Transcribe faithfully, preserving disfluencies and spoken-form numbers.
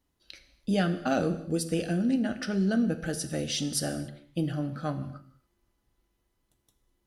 Yam O was the only natural lumber preservation zone in Hong Kong.